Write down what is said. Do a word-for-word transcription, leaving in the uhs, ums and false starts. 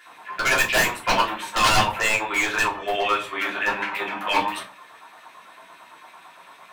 a bit of a James Bond style thing. We use it in wars, we use it in, in bombs.